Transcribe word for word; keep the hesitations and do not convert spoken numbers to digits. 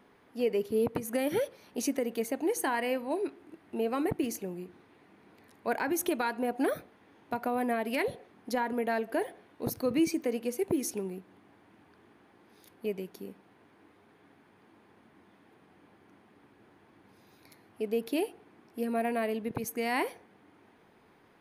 ये देखिए ये पिस गए हैं। इसी तरीके से अपने सारे वो मेवा मैं पीस लूँगी। और अब इसके बाद मैं अपना पका हुआ नारियल जार में डालकर उसको भी इसी तरीके से पीस लूँगी। ये देखिए ये देखिए ये हमारा नारियल भी पिस गया है।